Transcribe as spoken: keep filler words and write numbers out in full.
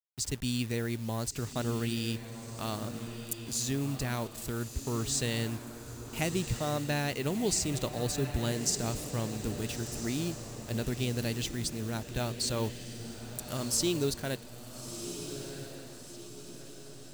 to be very Monster Hunter-y, um, zoomed out third person, heavy combat. It almost seems to also blend stuff from The Witcher three, another game that I just recently wrapped up. So um, seeing those kind of